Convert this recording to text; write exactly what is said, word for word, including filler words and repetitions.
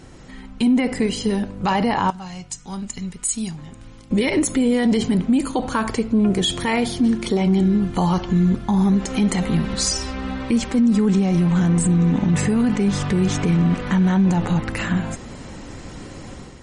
In der Küche, bei der Arbeit und in Beziehungen. Wir inspirieren dich mit Mikropraktiken, Gesprächen, Klängen, Worten und Interviews. Ich bin Julia Johansen und führe dich durch den Ananda Podcast.